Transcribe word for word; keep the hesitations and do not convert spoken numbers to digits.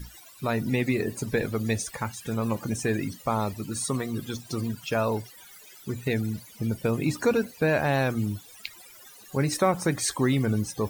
like maybe it's a bit of a miscast, and I'm not going to say that he's bad, but there's something that just doesn't gel with him in the film. He's good at the um, when he starts like screaming and stuff.